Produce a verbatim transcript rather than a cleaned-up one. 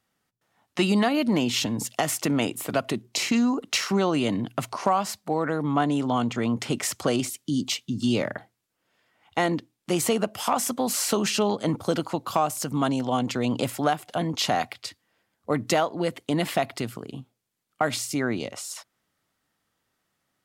The United Nations estimates that up to two trillion dollars of cross-border money laundering takes place each year. And they say the possible social and political costs of money laundering, if left unchecked or dealt with ineffectively, are serious.